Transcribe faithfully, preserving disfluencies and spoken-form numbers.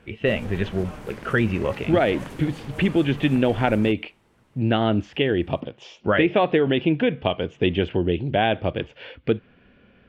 things. They just were like crazy looking. Right. People just didn't know how to make non-scary puppets. Right. They thought they were making good puppets. They just were making bad puppets. But